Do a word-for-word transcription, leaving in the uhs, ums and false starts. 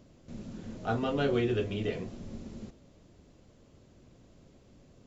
I'm on my way to the meeting.